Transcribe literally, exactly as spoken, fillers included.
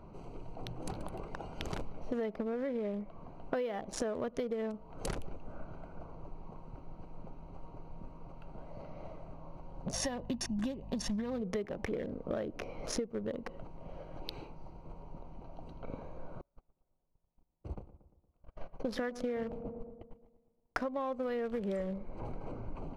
So they come over here. Oh yeah, so what they do. So it's get it's really big up here, like super big. So it starts here, come all the way over here.